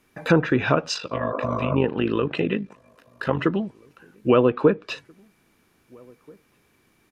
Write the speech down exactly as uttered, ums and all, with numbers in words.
Country huts are conveniently located, comfortable, well equipped.